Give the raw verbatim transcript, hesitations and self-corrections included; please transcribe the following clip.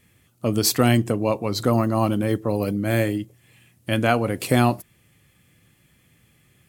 of the strength of what was going on in April and May, and that would account